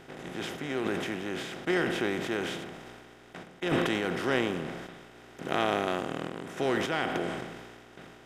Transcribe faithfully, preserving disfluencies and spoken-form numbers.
You just feel that you're just spiritually just empty or drained. Uh, for example,